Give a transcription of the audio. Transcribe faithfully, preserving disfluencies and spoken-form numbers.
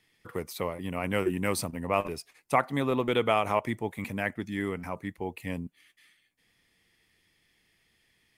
with. So, you know, I know that you know something about this. Talk to me a little bit about how people can connect with you and how people can